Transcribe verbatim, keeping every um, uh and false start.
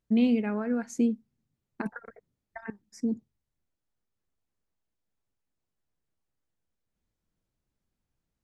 negra o algo así. Afroamericano, sí.